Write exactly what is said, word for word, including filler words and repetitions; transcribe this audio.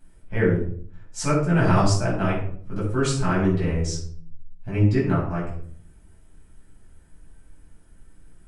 Herod slept in a house that night for the first time in days, and he did not like it.